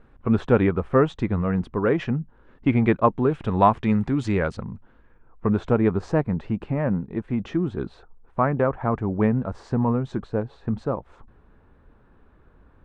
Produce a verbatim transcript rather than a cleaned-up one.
From the study of the first, he can learn inspiration. He can get uplift and lofty enthusiasm. From the study of the second, he can, if he chooses, find out how to win a similar success himself.